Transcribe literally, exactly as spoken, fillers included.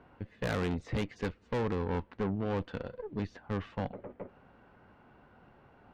Fairy takes a photo of the water with her phone.